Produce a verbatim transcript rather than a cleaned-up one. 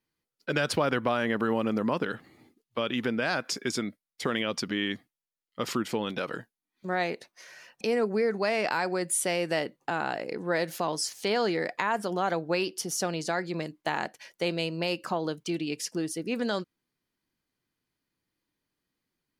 And that's why they're buying everyone and their mother. But even that isn't turning out to be a fruitful endeavor. Right. In a weird way, I would say that uh, Redfall's failure adds a lot of weight to Sony's argument that they may make Call of Duty exclusive, even though